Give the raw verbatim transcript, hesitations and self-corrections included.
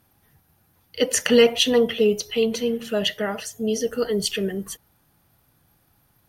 Its collection includes paintings, photographs, musical instruments,